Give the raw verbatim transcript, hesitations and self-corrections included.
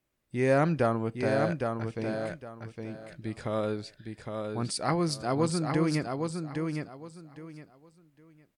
Yeah, I'm done with yeah, that. I'm done with I think, that. Done with I think that. because because once I was I wasn't doing it. I wasn't doing it. I wasn't doing it. I wasn't doing it.